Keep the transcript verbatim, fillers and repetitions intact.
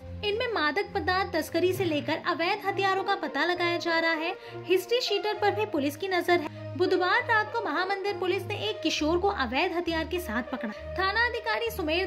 इनमें मादक पदार्थ तस्करी से लेकर अवैध हथियारों का पता लगाया जा रहा है। हिस्ट्री शीटर पर भी पुलिस की नजर है। बुधवार रात को महामंदिर पुलिस ने एक किशोर को अवैध हथियार के साथ पकड़ा। थाना अधिकारी सुमेर